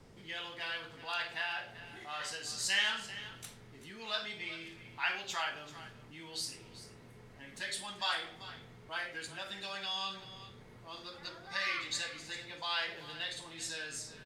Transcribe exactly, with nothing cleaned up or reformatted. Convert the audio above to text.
Yellow guy with the black hat uh, says, Sam, if you will let me be, I will try them, you will see. And he takes one bite, right? There's nothing going on on the, the page except he's taking a bite, and the next one he says,